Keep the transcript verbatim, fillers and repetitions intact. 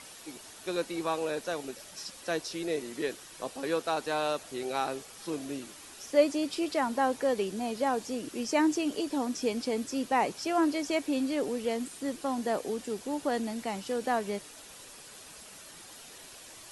各个地方呢，在我们在区内里面啊，保佑大家平安顺利。随即区长到各里内绕境，与乡亲一同虔诚祭拜，希望这些平日无人侍奉的无主孤魂能感受到人